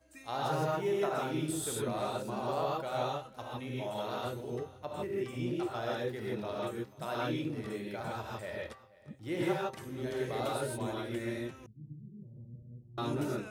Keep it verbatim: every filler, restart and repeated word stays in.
आज़ादी तालीम से मुराद माँ बाप का अपनी औलाद को अपने दीनी अक़ायद के मुताबिक तालीम देने का हक है। ये हक दुनिया के बाज़ मामलों में